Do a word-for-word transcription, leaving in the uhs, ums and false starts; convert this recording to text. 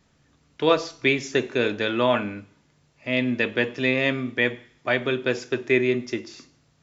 Tuas Bay Circle the Lawn and the Bethlehem Bible Presbyterian Church